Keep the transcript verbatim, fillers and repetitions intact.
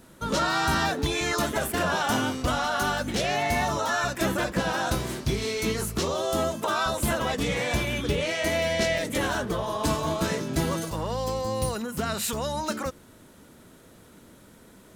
Ломилась доска, подвела казака, искупался в воде ледяной. Вот он зашел на крутую